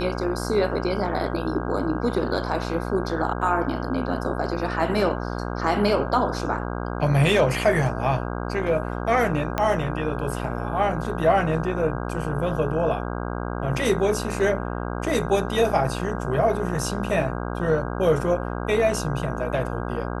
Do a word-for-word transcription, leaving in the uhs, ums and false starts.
也就是四月份跌下来的那一波，你不觉得它是复制了二二年的那段走法，就是还没有还没有到是吧？啊，没有，差远了。这个二二年二二年跌的多惨啊！二这比二二年跌的就是温和多了啊！这一波其实这一波跌法其实主要就是芯片，就是或者说 A I 芯片在带头跌。